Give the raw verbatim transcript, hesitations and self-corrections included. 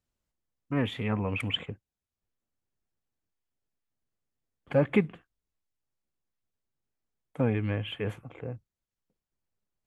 ماشي يلا، مش مشكلة. متأكد؟ طيب ماشي، اسأل.